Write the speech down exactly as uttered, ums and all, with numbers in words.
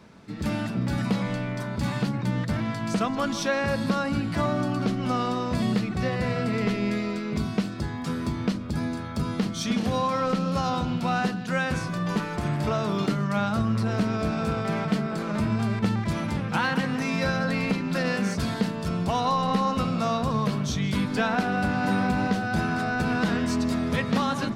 Someone shared my cold and lonely day. She wore a long white dress that flowed around her, and in the early mist, all alone she danced. It was a